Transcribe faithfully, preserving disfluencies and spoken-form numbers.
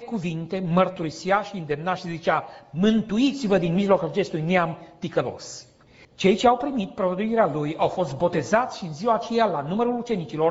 cuvinte mărturisea și îndemna și zicea: mântuiți-vă din mijlocul acestui neam ticălos. Cei ce au primit prăvăduirea lui au fost botezați și în ziua aceea, la numărul ucenicilor,